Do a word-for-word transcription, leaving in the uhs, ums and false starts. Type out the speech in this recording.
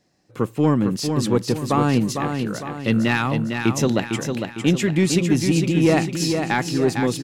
Performance, Performance is what defines Acura, and now, and now it's electric. It's electric. Introducing, Introducing the Z D X, Acura's most